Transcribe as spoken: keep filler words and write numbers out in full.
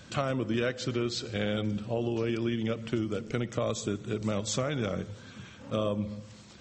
time of the Exodus and all the way leading up to that Pentecost at, at Mount Sinai. Um,